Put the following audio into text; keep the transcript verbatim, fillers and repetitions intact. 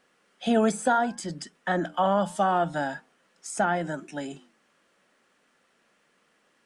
He recited an Our Father silently.